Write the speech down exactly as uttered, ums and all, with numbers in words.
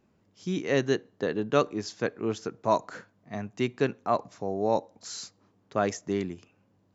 he added that the dog is fed roasted pork and taken out for walks twice daily